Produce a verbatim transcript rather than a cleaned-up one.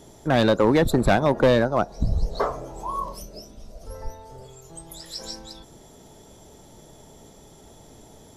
Cái này là tủ ghép sinh sản ok đó các bạn.